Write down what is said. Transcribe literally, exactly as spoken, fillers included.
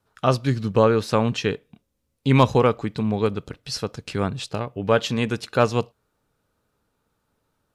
Аз бих добавил само, че има хора, които могат да преписват такива неща, обаче не и да ти казват